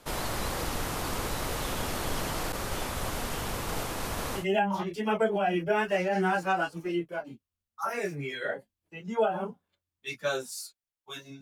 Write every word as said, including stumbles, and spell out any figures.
Era no kitima pe kwa Uganda era na sala tupe Uganda. I am here because when